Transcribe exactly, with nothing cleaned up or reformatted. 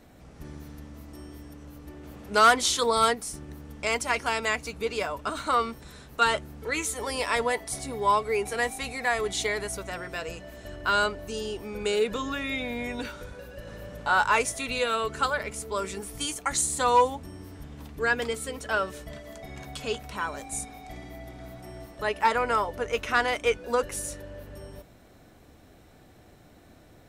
nonchalant, anticlimactic video. Um, but recently I went to Walgreens and I figured I would share this with everybody. Um, the Maybelline uh, Eye Studio Color Explosions. These are so reminiscent of Kate palettes. Like, I don't know, but it kind of, it looks,